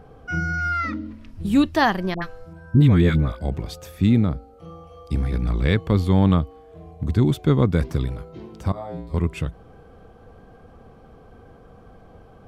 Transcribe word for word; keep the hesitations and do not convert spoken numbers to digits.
Jutarnja. Ima jedna oblast fina, ima jedna lepa zona gde uspeva detelina, taj doručak.